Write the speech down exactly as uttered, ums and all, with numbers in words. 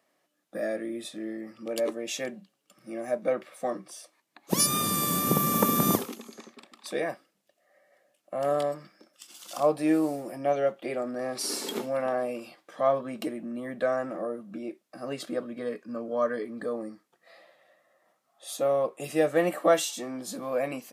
batteries or whatever. It should, you know, have better performance. So yeah, um, I'll do another update on this when I probably get it near done, or be at least be able to get it in the water and going. So if you have any questions about anything,